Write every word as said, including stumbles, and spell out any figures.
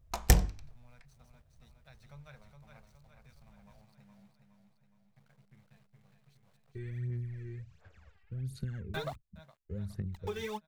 友達誘っていった時間があれば友達とかでそのまま温泉になんか行くみたいなことしてました。へー、温泉なんか温泉にここでよ